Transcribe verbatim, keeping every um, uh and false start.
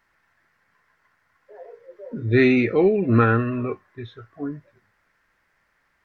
The old man looked disappointed.